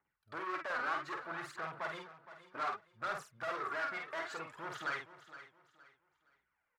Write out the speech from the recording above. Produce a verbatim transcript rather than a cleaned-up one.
दुईवटा राज्य police company र दस दल र्यापिड एक्सन फोर्सलाई